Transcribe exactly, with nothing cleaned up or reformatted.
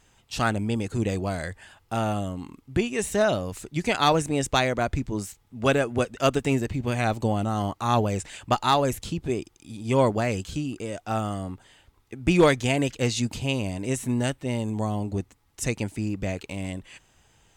trying to mimic who they were. Um, be yourself. You can always be inspired by people's what what other things that people have going on, always, but always keep it your way. Keep it, um, be organic as you can. It's nothing wrong with taking feedback and